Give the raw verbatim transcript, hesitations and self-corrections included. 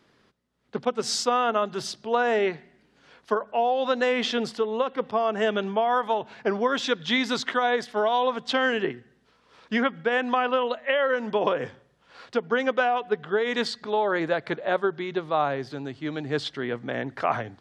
to put the Son on display for all the nations to look upon him and marvel and worship Jesus Christ for all of eternity. You have been my little errand boy to bring about the greatest glory that could ever be devised in the human history of mankind.